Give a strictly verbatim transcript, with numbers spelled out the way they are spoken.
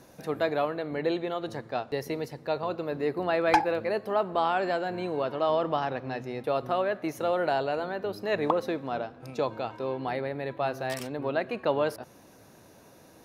छोटा ग्राउंड है, मिडिल भी ना हो तो छक्का। जैसे ही मैं छक्का खाऊं तो मैं देखूं माई भाई की तरफ, कह रहे थोड़ा बाहर ज़्यादा नहीं हुआ, थोड़ा और बाहर रखना चाहिए। चौथा हो या तीसरा ओवर डाल रहा था मैं, तो उसने रिवर्स स्वीप मारा चौका। तो माई भाई मेरे पास आए, उन्होंने बोला कि कवर्स